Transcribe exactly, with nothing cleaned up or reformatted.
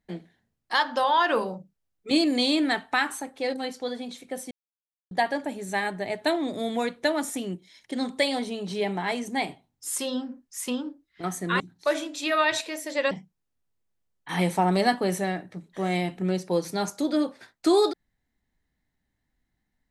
Adoro! Menina, passa que eu e meu esposo a gente fica assim, dá tanta risada. É tão um humor tão assim que não tem hoje em dia mais, né? Sim, sim. Nossa, é muito. Hoje em dia eu acho que essa geração. Ah, eu falo a mesma coisa pro, pro, é, pro meu esposo. Nossa, tudo, tudo